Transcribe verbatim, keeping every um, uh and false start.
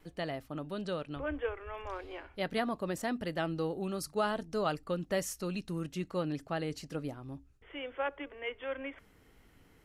al telefono. Buongiorno. Buongiorno Monia. E apriamo come sempre dando uno sguardo al contesto liturgico nel quale ci troviamo. Sì, infatti nei giorni